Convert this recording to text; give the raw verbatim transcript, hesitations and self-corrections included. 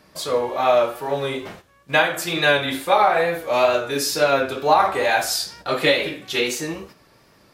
So uh, for only nineteen ninety-five, uh, this uh, DeBlock ass. Okay, Jason.